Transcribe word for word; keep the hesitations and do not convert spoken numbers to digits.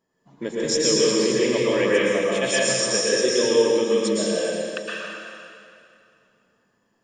Mephisto was being operated by chess master Isidore Gunsberg.